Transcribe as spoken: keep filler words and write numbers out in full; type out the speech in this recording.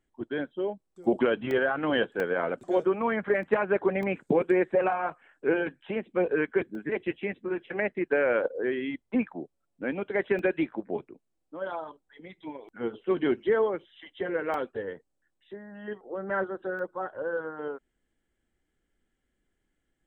cu dânsul, cu clădirea, nu este reală. Podul nu influențează cu nimic. Podul este la zece cincisprezece metri de dicul. Noi nu trecem de dic cu podul. Noi am primit un studiu Geos și celelalte și urmează să fac...